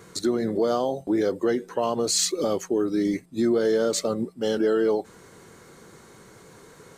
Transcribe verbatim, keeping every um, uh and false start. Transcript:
is doing well. We have great promise uh, for the U A S, unmanned aerial